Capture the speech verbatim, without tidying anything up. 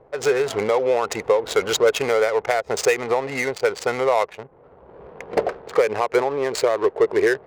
as is with no warranty, folks. So just let you know that we're passing the statements on to you instead of sending it to auction. Let's go ahead and hop in on the inside real quickly here.